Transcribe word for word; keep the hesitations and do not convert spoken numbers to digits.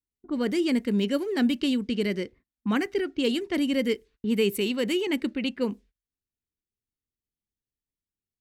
உருவாக்குவது எனக்கு மிகவும் நம்பிக்கையூட்டுகிறது, மன திருப்தியையும் தருகிறது. இதை செய்வது எனக்கு பிடிக்கும்.